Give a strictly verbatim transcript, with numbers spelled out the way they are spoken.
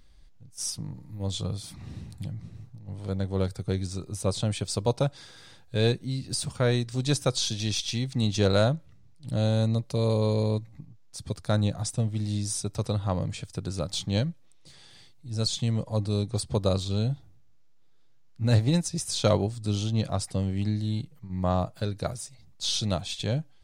Więc może nie wiem, jednak wolę, jak tylko zacząłem się w sobotę. I słuchaj, dwudziesta trzydzieści w niedzielę, no to spotkanie Aston Villa z Tottenhamem się wtedy zacznie. I zaczniemy od gospodarzy. Najwięcej strzałów w drużynie Aston Villa ma El Ghazi, trzynaście.